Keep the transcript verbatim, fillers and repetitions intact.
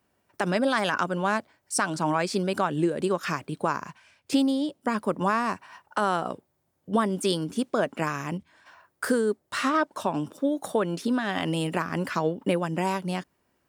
แต่ไม่เป็นไรล่ะเอาเป็นว่าสั่งสองร้อยชิ้นไปก่อนเหลือดีกว่าขาดดีกว่าทีนี้ปรากฏว่าเอ่อวันจริงที่เปิดร้านคือภาพของผู้คนที่มาในร้านเขาในวันแรกเนี่ย